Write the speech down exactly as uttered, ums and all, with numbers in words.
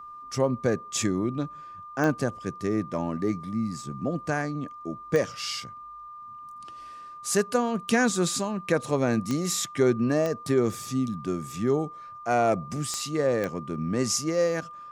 Trumpet Tune, interprété dans l'église Montagne au Perche. C'est en quinze cent quatre-vingt-dix que naît Théophile de Viau à Boussières de Mézières,